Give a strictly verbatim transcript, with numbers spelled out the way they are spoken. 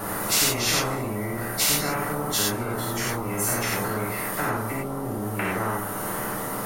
现效力于新加坡职业足球联赛球队淡滨尼米浪。